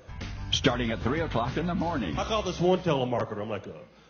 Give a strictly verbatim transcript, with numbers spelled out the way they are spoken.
starting at three o'clock in the morning. I call this one telemarketer. I'm like, uh,